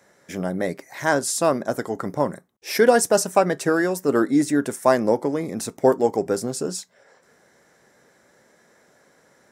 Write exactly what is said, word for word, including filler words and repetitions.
I make has some ethical component. Should I specify materials that are easier to find locally and support local businesses?